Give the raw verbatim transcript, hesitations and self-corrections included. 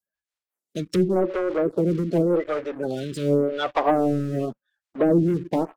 Nag-take note ako guys, pero din tayo record naman. So, napaka value pack